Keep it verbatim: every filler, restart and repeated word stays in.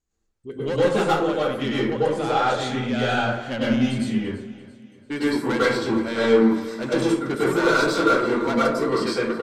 What does that look like for you? What does that actually uh, mean to you? Beautiful question. Um, and just before I answer that, you know, come back to what you said